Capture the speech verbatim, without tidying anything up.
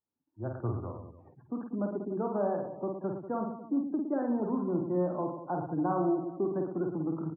Jak to zrobić? Sztuczki marketingowe podczas książki specjalnie różnią się od arsenału sztuczek, które są wykorzystywane